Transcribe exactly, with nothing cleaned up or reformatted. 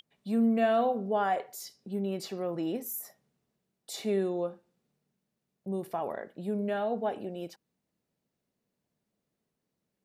You know what you need to release to move forward. You know what you need to